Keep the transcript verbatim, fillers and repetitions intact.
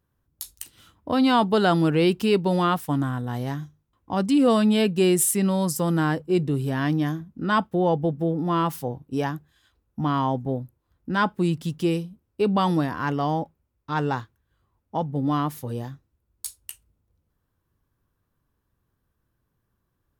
Onye ọbụla nwere ike ịbụ nwaafọ n'ala ya. Ọ dịghị onye ga-esi n'ụzọ na-edoghị anya napụ ọbụbụ nwaafọ ya ma ọ bụ napụ ikike ịgbanwe ala ala ọ bụ nwaafọ ya.